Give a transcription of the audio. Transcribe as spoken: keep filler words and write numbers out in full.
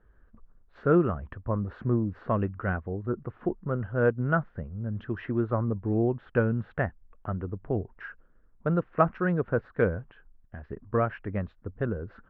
so light upon the smooth, solid gravel that the footman heard nothing until she was on the broad stone step under the porch, when the fluttering of her skirt, as it brushed against the pillars,